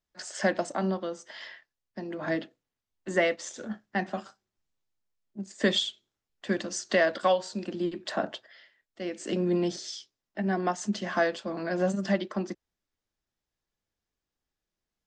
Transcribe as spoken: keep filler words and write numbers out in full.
Das ist halt was anderes, wenn du halt selbst äh, einfach 'n Fisch tötest, der draußen gelebt hat, der jetzt irgendwie nicht in 'ner Massentierhaltung, also, das sind halt die Konse